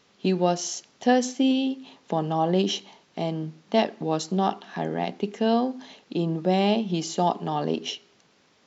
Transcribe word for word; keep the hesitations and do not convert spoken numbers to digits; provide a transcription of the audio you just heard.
he was thirsty for knowledge, and that was not heretical in where he sought knowledge